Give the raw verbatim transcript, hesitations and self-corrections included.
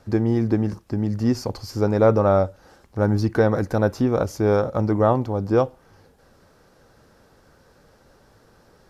deux mille, deux mille, deux mille dix, entre ces années-là, dans la, dans la musique quand même alternative, assez underground, on va dire.